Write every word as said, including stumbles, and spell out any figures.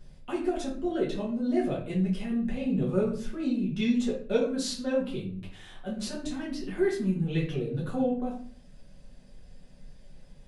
I got a bullet on the liver in the campaign of oh three due to over-smoking, and sometimes it hurts me a little in the cold weather.